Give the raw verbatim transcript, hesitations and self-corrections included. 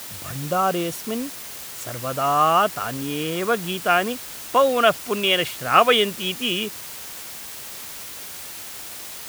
भण्डारेऽस्मिन् सर्वदा तान्येव गीतानि पौनःपुन्येन श्रावयन्तीति